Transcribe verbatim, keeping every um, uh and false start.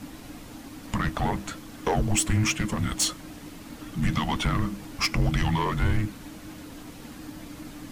Preklad Augustín Štefanec. Vydavateľ Štúdio Nádej.